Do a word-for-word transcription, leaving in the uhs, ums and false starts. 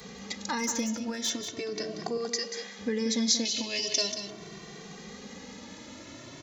I think we should build a good relationship with them.